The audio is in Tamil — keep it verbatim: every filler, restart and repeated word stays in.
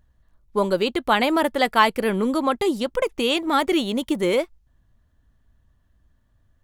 உங்க வீட்டு பனை மரத்துல காய்க்கிற நுங்கு மட்டும் எப்படி தேன் மாதிரி இனிக்குது.